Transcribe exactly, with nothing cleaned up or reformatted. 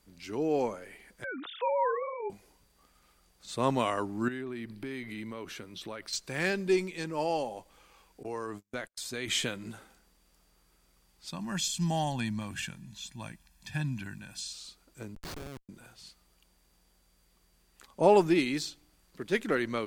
joy. Some are really big emotions, like standing in awe or vexation. Some are small emotions, like tenderness and sadness. All of these particular emotions